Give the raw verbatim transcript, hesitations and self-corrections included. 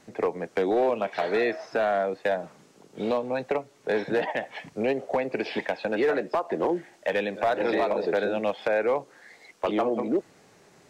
Entró, me pegó en la cabeza, o sea, no, no entró. Es de, no encuentro explicaciones. Y era el empate, ¿no? Era el empate, íbamos perdiendo uno cero. Faltaba un minuto.